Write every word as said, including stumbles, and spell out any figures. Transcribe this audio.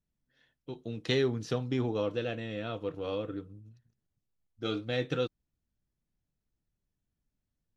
U- ¿Un qué? Un zombie jugador de la N B A, por favor. Un- Dos metros.